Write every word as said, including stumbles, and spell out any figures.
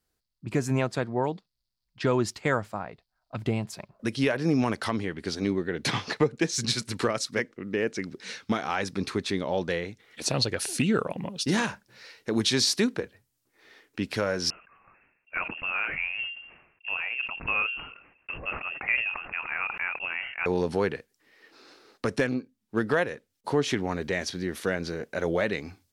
Because in the outside world, Joe is terrified of dancing. Like, yeah, I didn't even want to come here because I knew we were going to talk about this and just the prospect of dancing. My eyes been twitching all day. It sounds like a fear almost. Yeah, which is stupid because... I will avoid it. But then regret it. Of course you'd want to dance with your friends at a wedding.